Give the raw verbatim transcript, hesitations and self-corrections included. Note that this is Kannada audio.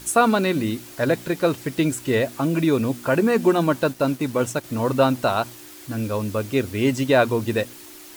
ಹೊಸ ಮನೆಲಿ ಎಲೆಕ್ಟ್ರಿಕಲ್ ಫಿಟ್ಟಿಂಗ್ಸ್ಗೆ ಅಂಗ್ಡಿಯೋನು ಕಡ್ಮೆ ಗುಣಮಟ್ಟದ್ ತಂತಿ ಬಳ್ಸಕ್ ನೋಡ್ದ ಅಂತ ನಂಗ್ ಅವ್ನ್ ಬಗ್ಗೆ ರೇಜಿಗೆ ಆಗೋಗಿದೆ.